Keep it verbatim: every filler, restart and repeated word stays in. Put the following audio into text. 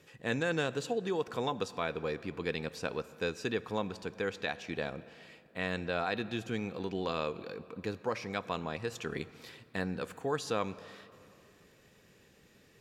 And then uh, this whole deal with Columbus, by the way, people getting upset with. The city of Columbus took their statue down. And uh, I did just doing a little, uh, I guess, brushing up on my history. And of course, um,